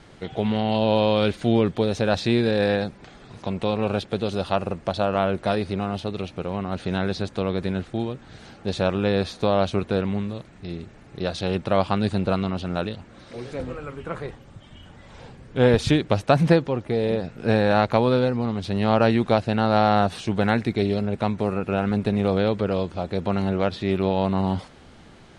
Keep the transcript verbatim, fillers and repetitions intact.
Cómo el fútbol puede ser así, de, con todos los respetos, dejar pasar al Cádiz y no a nosotros, pero bueno, al final es esto lo que tiene el fútbol. Desearles toda la suerte del mundo y, y a seguir trabajando y centrándonos en la Liga. ¿Molestas con el arbitraje? Eh, sí, bastante, porque eh, acabo de ver, bueno, me enseñó ahora Yuka hace nada su penalti, que yo en el campo realmente ni lo veo, pero ¿a qué ponen el V A R si luego no,